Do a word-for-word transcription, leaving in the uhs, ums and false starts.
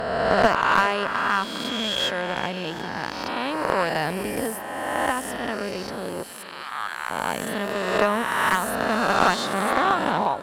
I have to make sure that I make time for them, because that's whenever they tell you lies. Whenever you don't ask them questions, they're on hold.